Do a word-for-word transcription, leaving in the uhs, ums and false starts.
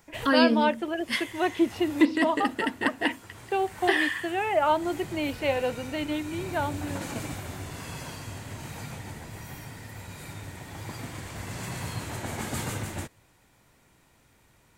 Ben Ay. martıları sıkmak içinmiş o. Çok komiktir. Evet, anladık ne işe yaradığını. Deneyimleyince anlıyorsun.